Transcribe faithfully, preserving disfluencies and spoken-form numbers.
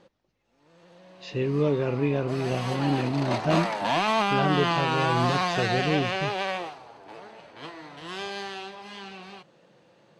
Zerua garbi-garbi dagoen egunetan, landetako hondartzak ere ikusi.